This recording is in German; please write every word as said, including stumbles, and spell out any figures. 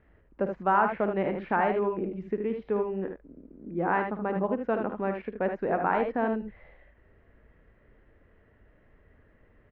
das war schon eine Entscheidung in diese Richtung, ja, einfach meinen Horizont noch mal ein Stück weit zu erweitern.